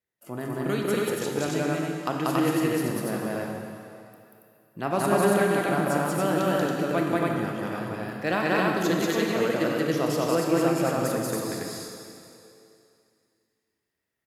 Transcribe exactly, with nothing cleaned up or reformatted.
Fonem trojice s obrazem a dozvědět něco nového. Navazujeme tak na práci celé řady paní paní která nám předčí letě vyšla z zásadní souvislosti.